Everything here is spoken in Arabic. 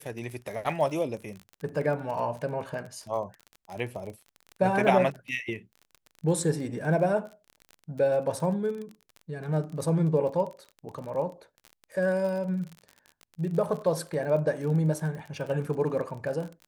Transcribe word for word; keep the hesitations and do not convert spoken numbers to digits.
دي اللي في التجمع دي ولا فين؟ في التجمع، اه في التجمع الخامس. اه عارف عارف. فانت فانا بقى عملت بقى فيها ايه؟ بص يا سيدي، انا بقى ب- بصمم، يعني انا بصمم بلاطات وكاميرات. آم، باخد تاسك، يعني ببدأ يومي مثلا احنا شغالين في برج رقم كذا،